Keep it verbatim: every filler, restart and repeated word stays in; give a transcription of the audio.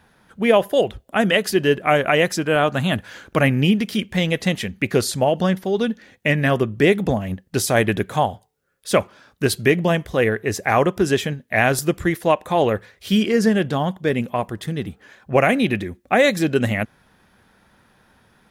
We all fold. I'm exited. I, I exited out of the hand, but I need to keep paying attention because small blind folded and now the big blind decided to call. So this big blind player is out of position as the pre-flop caller. He is in a donk betting opportunity. What I need to do, I exited the hand.